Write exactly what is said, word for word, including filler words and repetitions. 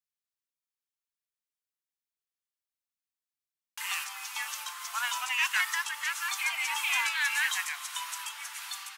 Mana mana yang